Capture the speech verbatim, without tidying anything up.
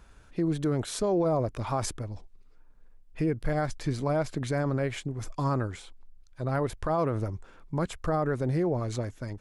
He was doing so well at the hospital. He had passed his last examination with honors, and I was proud of them, much prouder than he was, I think.